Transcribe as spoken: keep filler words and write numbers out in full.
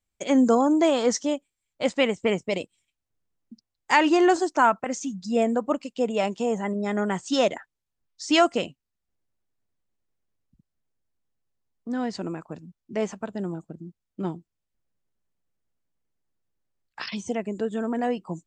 ¿En dónde? Es que, espere, espere, espere. Alguien los estaba persiguiendo porque querían que esa niña no naciera. ¿Sí o qué? No, eso no me acuerdo. De esa parte no me acuerdo. No. Ay, ¿será que entonces yo no me la vi